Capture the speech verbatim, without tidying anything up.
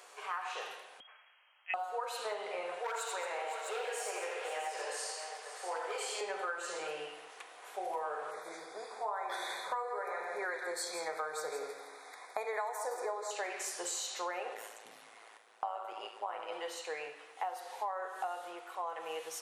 passion. Horsemen and horsewomen in the state of Kansas, for this university, for the equine program here at this university. And it also illustrates the strength of the equine industry as part of the economy of the